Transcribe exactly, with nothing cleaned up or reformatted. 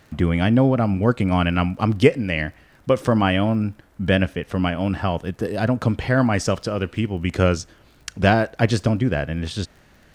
doing. I know what I'm working on, and I'm I'm getting there. But for my own benefit, for my own health, it, I don't compare myself to other people because that I just don't do that. And it's just